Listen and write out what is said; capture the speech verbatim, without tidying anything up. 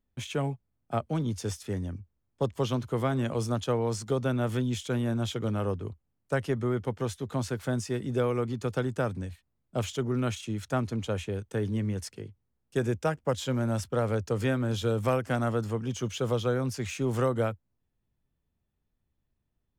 a unicestwieniem. Podporządkowanie oznaczało zgodę na wyniszczenie naszego narodu. Takie były po prostu konsekwencje ideologii totalitarnych, a w szczególności w tamtym czasie tej niemieckiej. Kiedy tak patrzymy na sprawę, to wiemy, że walka nawet w obliczu przeważających sił wroga